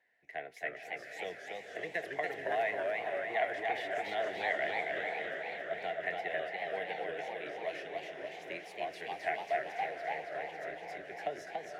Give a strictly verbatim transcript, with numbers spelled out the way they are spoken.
kind of sanctions. So, so I think that's part of why the average patient is not aware of NotPetya or the, or the Russian state-sponsored attack by the Taliban intelligence agency, because